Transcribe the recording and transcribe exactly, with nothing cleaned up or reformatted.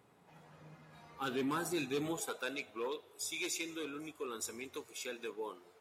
Además del demo Satanic Blood, sigue siendo el único lanzamiento oficial de Bone.